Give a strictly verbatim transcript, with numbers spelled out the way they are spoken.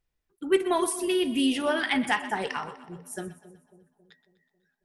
with mostly visual and tactile outputs.